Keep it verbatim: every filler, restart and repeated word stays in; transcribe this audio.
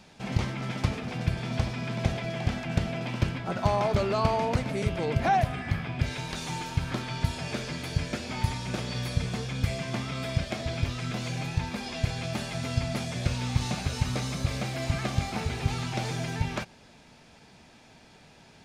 And all the lonely people, hey!